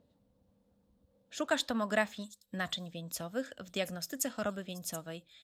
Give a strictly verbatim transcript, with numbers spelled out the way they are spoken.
Szukasz tomografii naczyń wieńcowych w diagnostyce choroby wieńcowej